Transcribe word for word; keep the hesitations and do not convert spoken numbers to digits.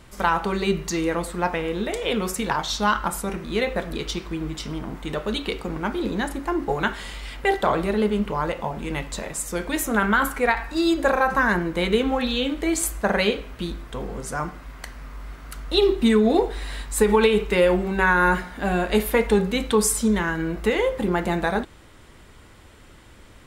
strato leggero sulla pelle e lo si lascia assorbire per dieci quindici minuti, dopodiché con una velina si tampona per togliere l'eventuale olio in eccesso. E questa è una maschera idratante ed emoliente strepitosa. In più, se volete un uh, effetto detossinante prima di andare a